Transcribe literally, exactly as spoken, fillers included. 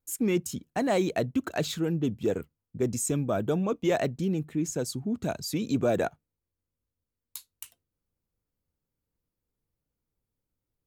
Kirsimeti ana yi a duk ashirin da biyar ga Disamba don mabiya addinin Kirista su huta su yi ibada.